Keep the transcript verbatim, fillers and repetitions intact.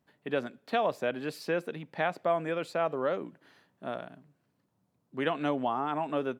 It doesn't tell us that. It just says that he passed by on the other side of the road. Uh, we don't know why. I don't know that